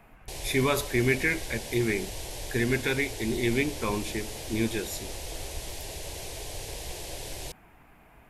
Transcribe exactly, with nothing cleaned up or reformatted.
She was cremated at Ewing Crematory in Ewing Township, New Jersey.